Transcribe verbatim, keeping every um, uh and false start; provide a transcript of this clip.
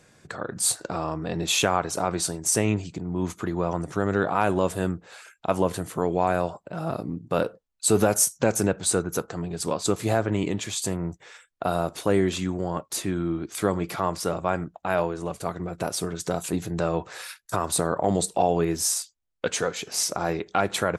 cards. Um, and his shot is obviously insane. He can move pretty well on the perimeter. I love him. I've loved him for a while. Um, but so that's that's an episode that's upcoming as well. So if you have any interesting uh, players you want to throw me comps of, I'm I always love talking about that sort of stuff, even though comps are almost always atrocious. I I try to